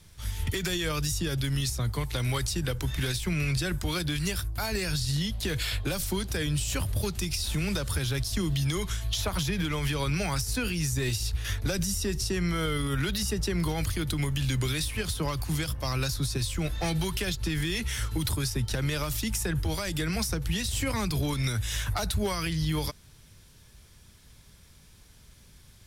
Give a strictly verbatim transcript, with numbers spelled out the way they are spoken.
Et d'ailleurs, d'ici à deux mille cinquante, la moitié de la population mondiale pourrait devenir allergique. La faute à une surprotection, d'après Jackie Obineau, chargé de l'environnement à Cerizay. La dix-septième, euh, le dix-septième Grand Prix automobile de Bressuire sera couvert par l'association Embocage T V. Outre ses caméras fixes, elle pourra également s'appuyer sur un drone. À Thouars, il y aura